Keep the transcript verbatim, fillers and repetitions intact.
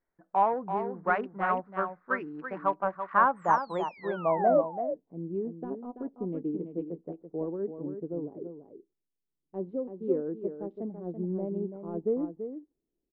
all do right now for free to help us have that breakthrough moment and use that opportunity to take a step forward into the light. As you'll hear, depression has many causes,